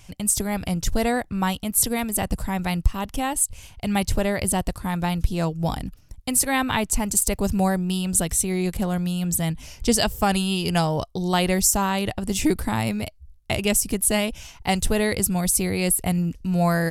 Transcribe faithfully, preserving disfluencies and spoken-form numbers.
Instagram and Twitter. My Instagram is at the Crimevine Podcast, and my Twitter is at the Crimevine P O one. Instagram, I tend to stick with more memes, like serial killer memes, and just a funny, you know, lighter side of the true crime, I guess you could say. And Twitter is more serious and more